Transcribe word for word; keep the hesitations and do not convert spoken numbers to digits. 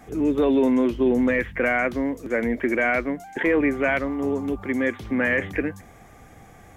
Os alunos do mestrado, já integrado, realizaram no, no primeiro semestre